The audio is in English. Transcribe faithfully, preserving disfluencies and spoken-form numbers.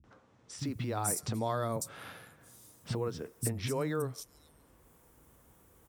C P I tomorrow. So what is it? Enjoy your